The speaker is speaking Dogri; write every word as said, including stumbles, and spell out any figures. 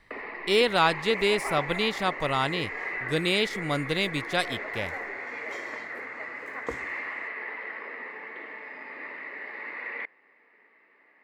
एह् राज्य दे सभनें शा पराने गणेश मंदरें बिच्चा इक ऐ।